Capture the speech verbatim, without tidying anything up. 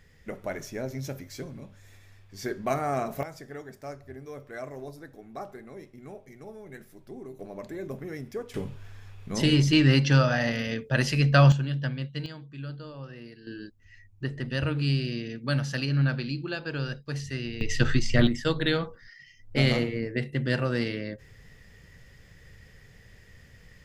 nos parecía ciencia ficción, ¿no? Se va a Francia, creo que está queriendo desplegar robots de combate, ¿no? Y, y no y no en el futuro, como a partir del dos mil veintiocho, ¿no? Sí, sí, de hecho, eh, parece que Estados Unidos también tenía un piloto del, de este perro que, bueno, salía en una película, pero después se, se oficializó, creo, Ajá. eh, de este perro de